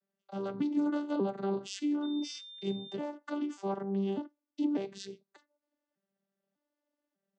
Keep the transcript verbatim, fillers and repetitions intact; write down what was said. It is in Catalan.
a la millora de les relacions entre Califòrnia i Mèxic.